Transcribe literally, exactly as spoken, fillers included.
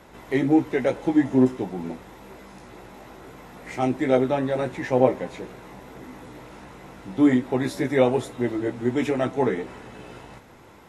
এই মুহূর্তে এটা খুবই গুরুত্বপূর্ণ। শান্তির আবেদন জানাচ্ছি সবার কাছে। দুই, পরিস্থিতির অবস্থা বিবেচনা করে